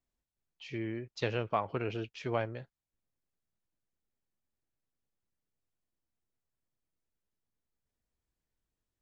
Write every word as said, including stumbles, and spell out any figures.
去健身房或者是去外面。